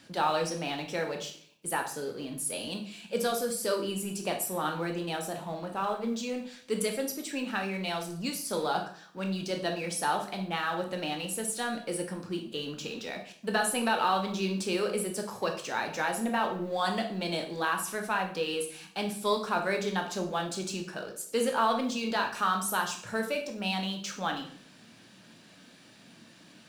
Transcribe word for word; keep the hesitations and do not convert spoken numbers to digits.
dollars a manicure, which is absolutely insane. It's also so easy to get salon-worthy nails at home with Olive and June. The difference between how your nails used to look when you did them yourself and now with the Mani system is a complete game changer. The best thing about Olive and June too is it's a quick dry. Dries in about one minute, lasts for five days, and full coverage in up to one to two coats. Visit olive and june dot com slash perfect mani twenty.